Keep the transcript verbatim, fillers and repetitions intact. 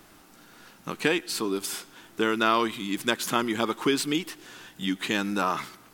Okay, so if there now, if next time you have a quiz meet, you can uh,